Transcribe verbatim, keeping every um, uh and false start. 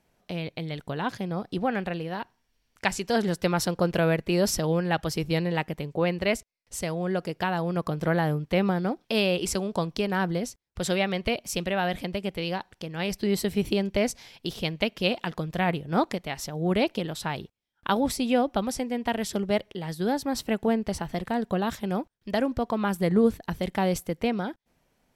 en, en el colágeno. Y bueno, en realidad casi todos los temas son controvertidos según la posición en la que te encuentres, según lo que cada uno controla de un tema, ¿no? Eh, y según con quién hables, pues obviamente siempre va a haber gente que te diga que no hay estudios suficientes y gente que, al contrario, ¿no? Que te asegure que los hay. Agus y yo vamos a intentar resolver las dudas más frecuentes acerca del colágeno, dar un poco más de luz acerca de este tema